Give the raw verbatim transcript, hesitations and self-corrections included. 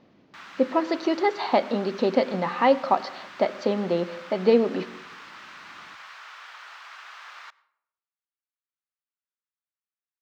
The prosecutors had indicated in the High Court that same day that they would be